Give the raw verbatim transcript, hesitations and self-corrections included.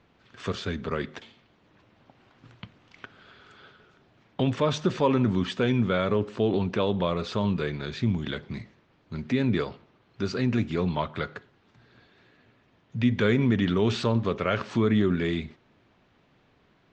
vir sy bruid. Om vas te val in 'n woestynwêreld vol ontelbare sandduine is nie moeilik nie. Inteendeel, dis eintlik heel maklik. Die duin met die los sand wat reg voor jou lê,